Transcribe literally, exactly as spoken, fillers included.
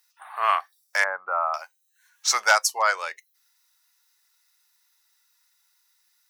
Huh. And uh, so that's why, like,